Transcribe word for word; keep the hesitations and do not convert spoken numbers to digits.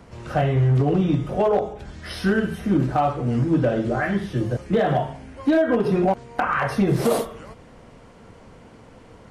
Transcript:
很容易脱落，失去它巩固的原始的面貌。第二种情况，大青色。